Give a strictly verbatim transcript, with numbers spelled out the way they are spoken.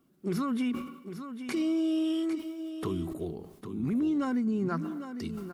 数字、数字、キーンというこう耳鳴りになっている。